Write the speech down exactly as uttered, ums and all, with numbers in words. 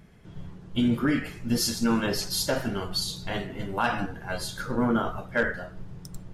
In Greek, this is known as Stephanos, and in Latin as Corona Aperta.